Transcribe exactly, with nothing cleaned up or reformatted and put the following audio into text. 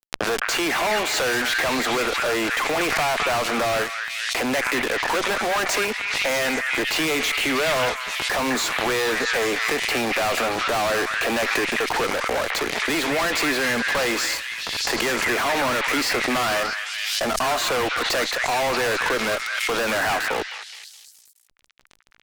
The T-Home Surge comes with a twenty-five thousand dollars connected equipment warranty, and the T H Q L comes with a fifteen thousand dollars connected equipment warranty. These warranties are in place to give the homeowner peace of mind and also protect all their equipment within their household.